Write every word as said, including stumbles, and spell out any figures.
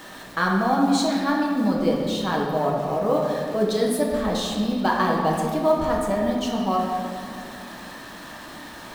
اما میشه همین مدل شلوارها رو با جنس پشمی و البته که با پترن چهار